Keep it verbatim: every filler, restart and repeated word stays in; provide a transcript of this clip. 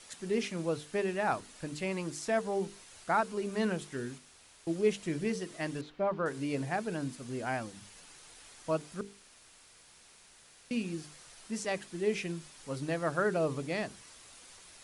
expedition was fitted out, containing several godly ministers who wished to visit and discover the inhabitants of the island. But through these, this expedition was never heard of again.